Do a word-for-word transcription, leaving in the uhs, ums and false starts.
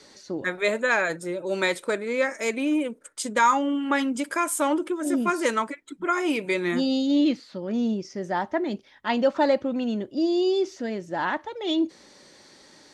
É verdade. O médico, ele, ele te dá uma indicação do que você fazer, Isso. não que ele te proíbe, né? Isso, isso, exatamente. Ainda eu falei pro menino, isso, exatamente.